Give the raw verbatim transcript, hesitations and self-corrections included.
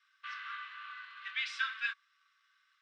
It'd be something.